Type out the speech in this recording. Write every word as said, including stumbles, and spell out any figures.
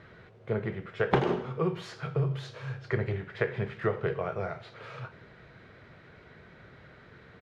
Going to give you protection. Oops, oops. It's going to give you protection if you drop it like that.